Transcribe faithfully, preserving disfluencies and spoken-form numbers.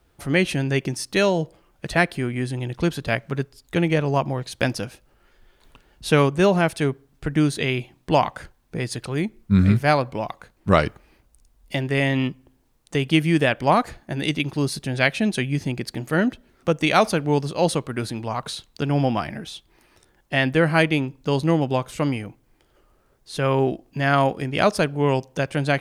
information, they can still attack you using an Eclipse attack, but it's going to get a lot more expensive. So they'll have to produce a block, basically, mm-hmm. a valid block. Right. And then they give you that block, and it includes the transaction, so you think it's confirmed. But the outside world is also producing blocks, the normal miners. And they're hiding those normal blocks from you. So now in the outside world, that transaction